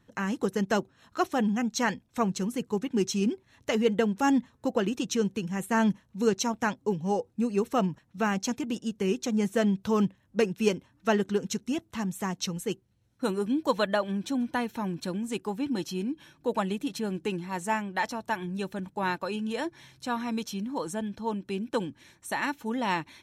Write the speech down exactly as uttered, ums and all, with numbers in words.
ái của dân tộc, góp phần ngăn chặn phòng chống dịch covid mười chín. Tại huyện Đồng Văn, Cục Quản lý Thị trường tỉnh Hà Giang vừa trao tặng ủng hộ nhu yếu phẩm và trang thiết bị y tế cho nhân dân thôn, bệnh viện và lực lượng trực tiếp tham gia chống dịch. Hưởng ứng cuộc vận động chung tay phòng chống dịch covid mười chín, Cục Quản lý Thị trường tỉnh Hà Giang đã trao tặng nhiều phần quà có ý nghĩa cho hai mươi chín hộ dân thôn Pín Tủng, xã Phú Là